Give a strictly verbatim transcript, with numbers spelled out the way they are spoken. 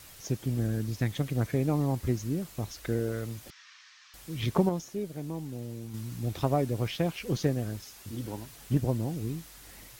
c'est une distinction qui m'a fait énormément plaisir parce que j'ai commencé vraiment mon, mon travail de recherche au C N R S. Librement. Librement, oui.